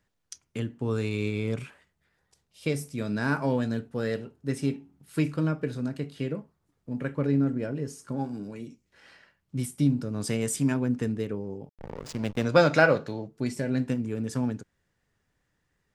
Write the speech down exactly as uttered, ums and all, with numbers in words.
el poder gestionar o en el poder decir, fui con la persona que quiero, un recuerdo inolvidable es como muy distinto, no sé si me hago entender o, o si me entiendes. Bueno, claro, tú pudiste haberlo entendido en ese momento.